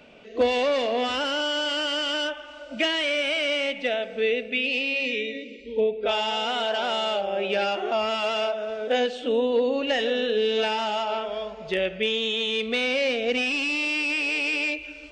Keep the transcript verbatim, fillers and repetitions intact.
को आ गए जब भी पुकारा या रसूल अल्लाह, जबी मेरी